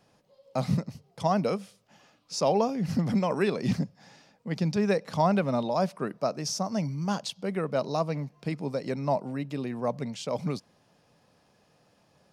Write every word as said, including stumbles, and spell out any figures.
Uh, kind of. Solo, but not really. We can do that kind of in a life group, but there's something much bigger about loving people that you're not regularly rubbing shoulders